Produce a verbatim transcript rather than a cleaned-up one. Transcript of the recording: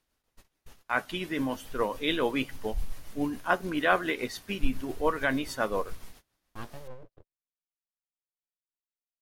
Aquí demostró el obispo un admirable espíritu organizador.